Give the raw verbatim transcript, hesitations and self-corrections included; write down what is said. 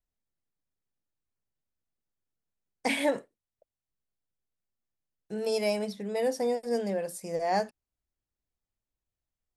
Mira, en mis primeros años de universidad,